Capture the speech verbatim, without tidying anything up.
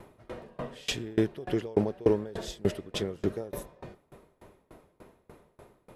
Și totuși la următorul meci, nu știu cu cine o jucați,